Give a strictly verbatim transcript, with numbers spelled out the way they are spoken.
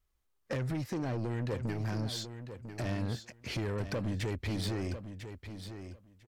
everything I learned at Newhouse and here at W J P Z